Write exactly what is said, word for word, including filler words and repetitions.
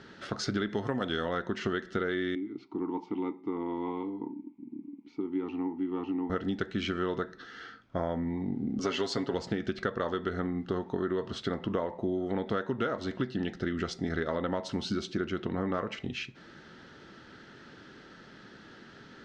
fakt seděli pohromadě, ale jako člověk, který skoro dvacet let se vyváženou, vyváženou herní taky živil, tak um, zažil jsem to vlastně i teďka právě během toho covidu a prostě na tu dálku, ono to jako jde a vznikly tím některé úžasné hry, ale nemá cenu si zastírat, že je to mnohem náročnější.